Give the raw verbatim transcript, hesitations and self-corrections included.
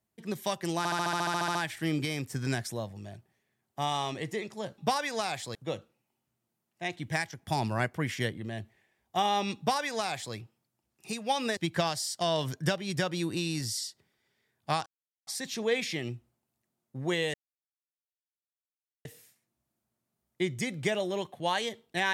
taking the fucking live stream game to the next level, man. Um, it didn't clip. Bobby Lashley, good. Thank you, Patrick Palmer. I appreciate you, man. Um, Bobby Lashley, he won this because of W W E's uh, situation with. It did get a little quiet. And